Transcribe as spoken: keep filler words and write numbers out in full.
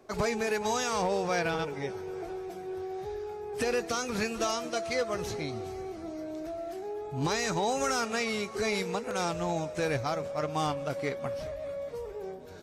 भाई मेरे मोया हो वैरान के तेरे तंग जिंदान दा के बनसी मैं होवना नहीं कहीं मनना नो तेरे हर फरमान दा के बनसी।